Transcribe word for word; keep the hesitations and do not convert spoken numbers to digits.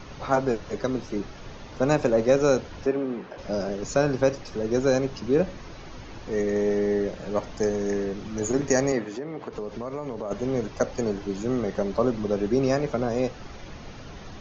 وحابب اكمل فيه. فانا في الاجازه الترم آه، السنه اللي فاتت في الاجازه يعني الكبيره، آه، رحت آه، نزلت يعني في جيم كنت بتمرن، وبعدين الكابتن اللي في الجيم كان طالب مدربين يعني، فانا ايه